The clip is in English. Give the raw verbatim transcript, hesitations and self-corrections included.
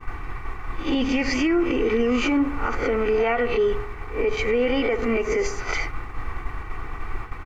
He gives you the illusion of familiarity which really doesn't exist.